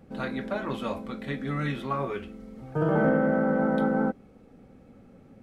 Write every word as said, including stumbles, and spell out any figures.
Take your pedals off, but keep your ears lowered.